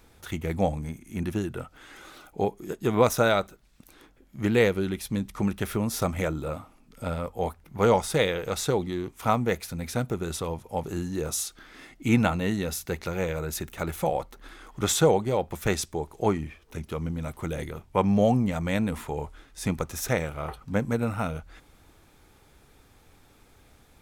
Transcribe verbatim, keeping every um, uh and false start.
trigga igång individer. Och jag vill bara säga att vi lever ju liksom i ett kommunikationssamhälle, och vad jag ser, jag såg ju framväxten exempelvis av, av I S innan I S deklarerade sitt kalifat. Och då såg jag på Facebook, oj, tänkte jag med mina kollegor, vad många människor sympatiserar med, med den här